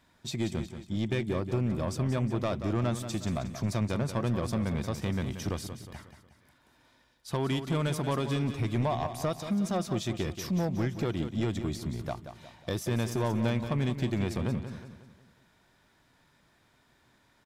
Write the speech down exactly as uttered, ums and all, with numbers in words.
시기준 이백팔십육 명보다 늘어난 수치지만 중상자는 삼십육 명에서 세 명이 줄었습니다. 서울 이태원에서 벌어진 대규모 압사 참사 소식에 추모 물결이 이어지고 있습니다. 에스엔에스와 온라인 커뮤니티 등에서는